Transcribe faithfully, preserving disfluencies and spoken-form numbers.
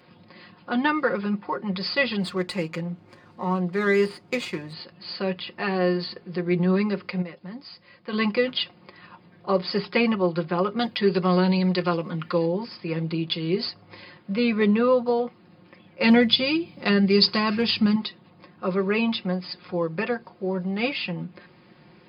A number of important decisions were taken on various issues, such as the renewing of commitments, the linkage of sustainable development to the Millennium Development Goals, the M D Gs, the renewable energy, and the establishment of arrangements for better coordination